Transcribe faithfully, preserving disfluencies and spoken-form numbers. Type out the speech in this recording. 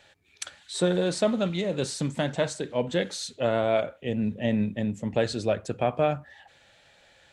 So some of them, yeah, there's some fantastic objects uh, in, in, in from places like Te Papa.